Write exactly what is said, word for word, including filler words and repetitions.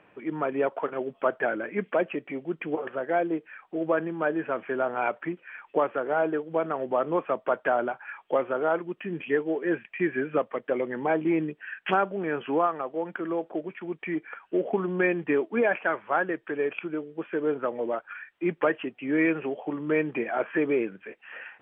imali yakhona ukubhadala. Ibudget ukuthi kwazakale ukubana imali izavela ngaphi, kwazakale ukubana ngubani ozabhadala, kwazakale ukuthi indleko ezithize zizabhadalwa ngemalini. Nxa kungenziwanga konke lokho kuthi ukuthi uhulumende uyahlavale phela ehlule ukusebenza ngoba ibudget yoyenza uhulumende asebenze.